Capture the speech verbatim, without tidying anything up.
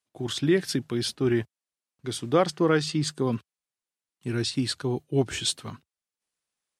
курс лекций по истории государства российского и российского общества.